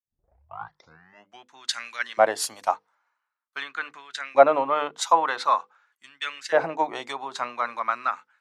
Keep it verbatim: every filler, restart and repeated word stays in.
국무부 부장관이 말했습니다. 블링컨 부장관은 오늘 서울에서 윤병세 한국 외교부 장관과 만나